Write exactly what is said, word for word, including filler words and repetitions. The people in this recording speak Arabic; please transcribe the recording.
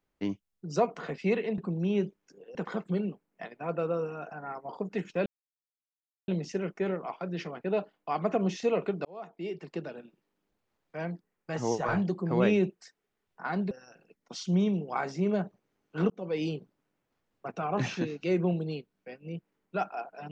ايه. بالظبط، خفير انت كميه انت تخاف منه يعني. ده ده ده, ده انا ما خفتش في من سيريال كيرر او حد شبه كده، او عامه مش سيريال كيرر، ده هو واحد بيقتل كده لل- فاهم. بس هو عنده هواية. كميه، عنده تصميم وعزيمه غير طبيعيين، ما تعرفش جايبهم منين، فاهمني. لا